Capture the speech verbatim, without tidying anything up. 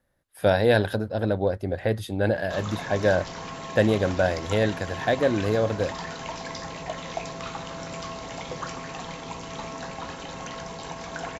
فهي اللي خدت اغلب وقتي، ما لحقتش ان انا اادي في حاجه تانية جنبها. يعني هي اللي كانت الحاجه اللي هي واخده.